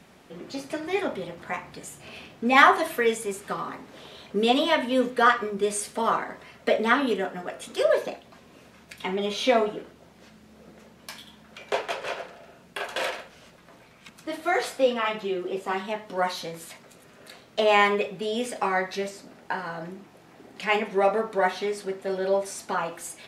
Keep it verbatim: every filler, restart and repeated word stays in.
Just a little bit of practice. Now the frizz is gone. Many of you have gotten this far, but now you don't know what to do with it. I'm going to show you. The first thing I do is I have brushes, and these are just um, kind of rubber brushes with the little spikes.